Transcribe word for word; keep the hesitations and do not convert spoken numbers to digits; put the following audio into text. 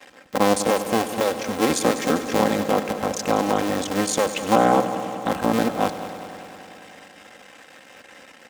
We're also a full-fledged researcher, joining Doctor Pascal Magnet's research lab at Hermann